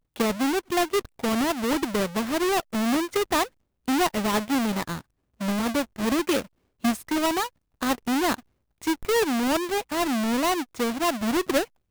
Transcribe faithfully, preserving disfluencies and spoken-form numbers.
Cabinet ᱞᱟᱹᱜᱤᱫ ᱠᱚᱱᱟ board ᱵᱮᱣᱦᱟᱨ ᱨᱮᱭᱟᱜ ᱩᱱᱩᱢ ᱪᱮᱛᱟᱱ ᱤᱧᱟᱹᱜ ᱨᱟᱹᱜᱤ ᱢᱮᱱᱟᱜᱼᱟ ᱾ ᱱᱚᱶᱟ ᱫᱚ ᱯᱩᱨᱟᱹᱜᱮ ᱦᱤᱸᱥᱠᱟᱹᱣᱟᱱᱟᱜ ᱟᱨ ᱤᱧᱟᱹᱜ ᱪᱤᱠᱟᱹᱲ ᱢᱚᱱᱨᱮ ᱟᱨ ᱢᱮᱞᱟᱱ ᱪᱮᱦᱨᱟ ᱵᱤᱨᱩᱫᱷ ᱨᱮ